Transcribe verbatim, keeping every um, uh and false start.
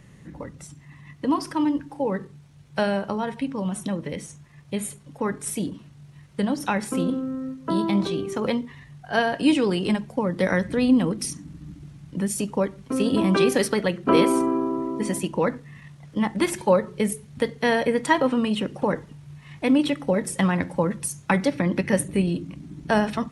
chords. The most common chord, uh, a lot of people must know this, is chord C. The notes are C, E, and G. So in uh, usually in a chord there are three notes. The C chord, C, E, and G. So it's played like this. This is C chord. Now this chord is the uh, is a type of a major chord. And major chords and minor chords are different because the uh, from